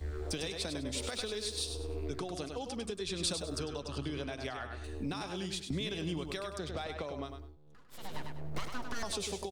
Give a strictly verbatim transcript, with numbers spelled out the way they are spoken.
Terecht zijn er nu specialists. De Gold en Ultimate Editions hebben onthuld dat er gedurende het jaar na release meerdere nieuwe characters bijkomen. Passes voor